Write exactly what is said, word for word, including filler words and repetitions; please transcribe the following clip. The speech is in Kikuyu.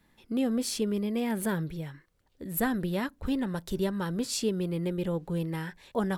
Nĩyo mĩciĩ mĩnene ya Zambia. Zambia kwĩna makĩria ma mĩciĩ mĩnene mĩrongo ĩna, ona